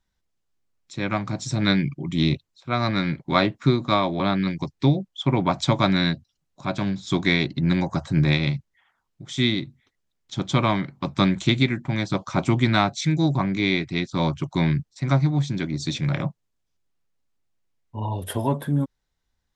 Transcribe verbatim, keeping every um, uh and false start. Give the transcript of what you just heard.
쟤랑 같이 사는 우리 사랑하는 와이프가 원하는 것도 서로 맞춰가는 과정 속에 있는 것 같은데, 혹시 저처럼 어떤 계기를 통해서 가족이나 친구 관계에 대해서 조금 생각해 보신 적이 있으신가요? 어, 저 같은 경우